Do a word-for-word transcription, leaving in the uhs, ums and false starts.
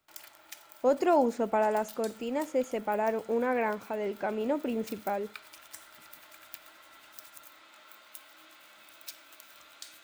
Otro uso para las cortinas es separar una granja del camino principal.